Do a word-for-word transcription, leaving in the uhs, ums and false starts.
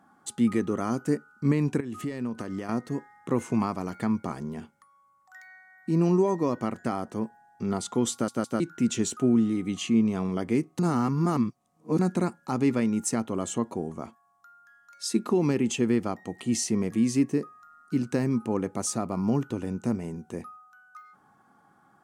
spighe dorate, mentre il fieno tagliato profumava la campagna. In un luogo apartato, nascosta tra fitti cespugli vicini a un laghetto, una onatra aveva iniziato la sua cova. Siccome riceveva pochissime visite, il tempo le passava molto lentamente.